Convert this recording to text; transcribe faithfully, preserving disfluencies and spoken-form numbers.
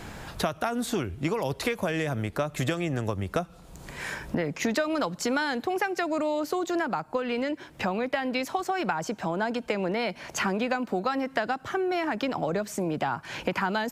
자, 딴술, 이걸 어떻게 관리합니까? 규정이 있는 겁니까? 네, 규정은 없지만 통상적으로 소주나 막걸리는 병을 딴 뒤 서서히 맛이 변하기 때문에 장기간 보관했다가 판매하긴 어렵습니다. 다만